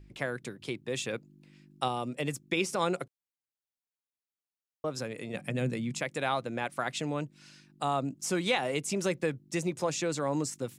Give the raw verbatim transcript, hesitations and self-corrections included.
character, Kate Bishop. Um, and it's based on a I know that you checked it out, the Matt Fraction one. Um, so yeah, it seems like the Disney Plus shows are almost the